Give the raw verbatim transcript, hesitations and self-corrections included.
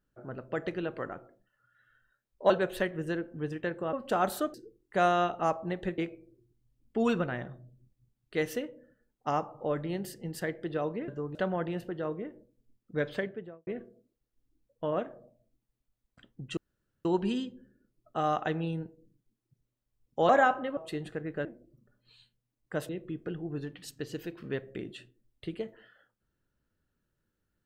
मतलब particular product. All website visitor को आप चार सौ का आपने फिर एक पूल बनाया। कैसे? आप ऑडियंस इनसाइट पे जाओगे, कस्टम ऑडियंस पे जाओगे, वेबसाइट पे जाओगे और जो तो भी आई मीन और आपने वो चेंज करके कर people who visited specific web page. ठीक है,